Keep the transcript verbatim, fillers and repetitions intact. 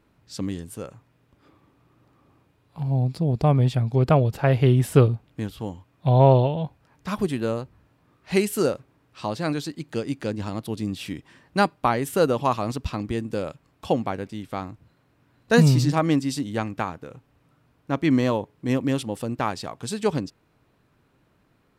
什么颜色？哦，这我倒没想过，但我猜黑色。没有错。哦，大家会觉得黑色好像就是一格一格，你好像坐进去。那白色的话，好像是旁边的空白的地方，但是其实它面积是一样大的，嗯、那并没有没有没有什么分大小，可是就很